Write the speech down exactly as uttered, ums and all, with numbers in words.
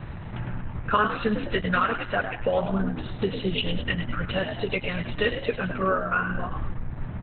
Constance did not accept Baldwin's decision and protested against it to Emperor Manuel.